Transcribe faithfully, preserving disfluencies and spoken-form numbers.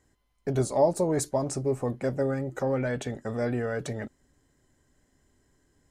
It is also responsible for gathering, correlating, evaluating and